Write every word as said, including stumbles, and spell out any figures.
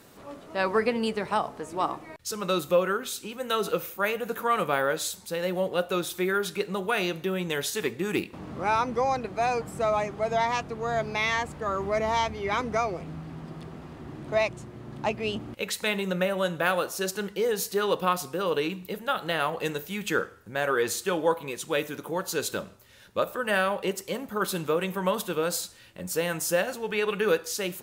Uh, we're going to need their help as well. Some of those voters, even those afraid of the coronavirus, say they won't let those fears get in the way of doing their civic duty. Well, I'm going to vote, so I, whether I have to wear a mask or what have you, I'm going. Correct. I agree. Expanding the mail-in ballot system is still a possibility, if not now, in the future. The matter is still working its way through the court system. But for now, it's in-person voting for most of us, and Sands says we'll be able to do it safely.